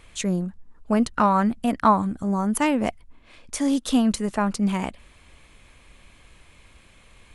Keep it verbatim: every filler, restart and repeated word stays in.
Dream went on and on alongside of it, till he came to the fountain head.